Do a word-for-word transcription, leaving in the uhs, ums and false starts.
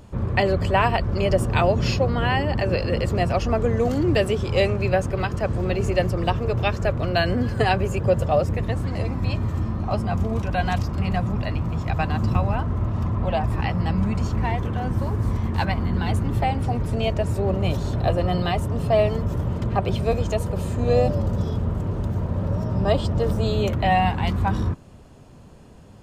Also klar hat mir das auch schon mal, also ist mir das auch schon mal gelungen, dass ich irgendwie was gemacht habe, womit ich sie dann zum Lachen gebracht habe und dann habe ich sie kurz rausgerissen irgendwie aus einer Wut oder einer, nee, einer Wut eigentlich nicht, aber einer Trauer oder vor allem einer Müdigkeit oder so. Aber in den meisten Fällen funktioniert das so nicht. Also in den meisten Fällen habe ich wirklich das Gefühl, möchte sie äh, einfach